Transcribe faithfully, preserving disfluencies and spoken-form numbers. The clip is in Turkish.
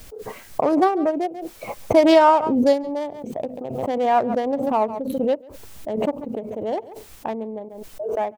O yüzden böyle bir tereyağı üzerine, işte ekmek tereyağı üzerine salça sürüp e, çok tüketiriz. Annemden özellikle